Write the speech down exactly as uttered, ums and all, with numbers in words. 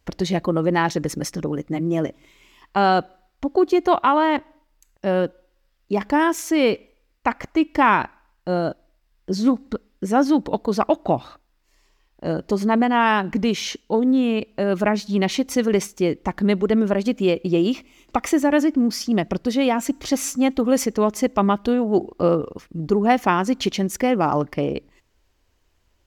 protože jako novináři bychom si to dovolit neměli. Pokud je to ale jakási taktika zub za zub, oko za oko, to znamená, když oni vraždí naše civilisti, tak my budeme vraždit je, jejich, tak se zarazit musíme, protože já si přesně tuhle situaci pamatuju v druhé fázi čečenské války,